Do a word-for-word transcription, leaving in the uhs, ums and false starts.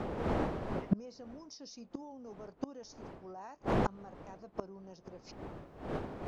Més amunt se situa una obertura circular emmarcada per un esgrafiat.